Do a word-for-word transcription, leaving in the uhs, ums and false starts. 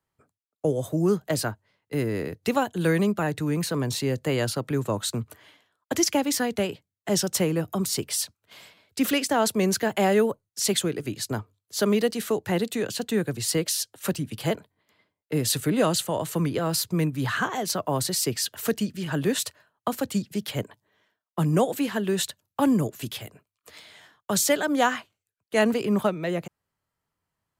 overhovedet. Altså, øh, det var learning by doing, som man siger, da jeg så blev voksen. Og det skal vi så i dag, altså tale om sex. De fleste af os mennesker er jo seksuelle væsener. Som et af de få pattedyr, så dyrker vi sex, fordi vi kan. Øh, selvfølgelig også for at formere os, men vi har altså også sex, fordi vi har lyst, og fordi vi kan. Og når vi har lyst, og når vi kan. Og selvom jeg gerne vil indrømme, at jeg kan